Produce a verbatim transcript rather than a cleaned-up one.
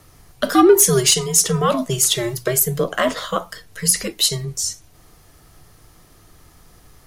A common solution is to model these terms by simple ad hoc prescriptions.